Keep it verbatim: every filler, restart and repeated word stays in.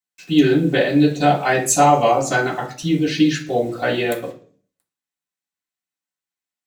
Spielen beendete Aizawa seine aktive Skisprung-Karriere.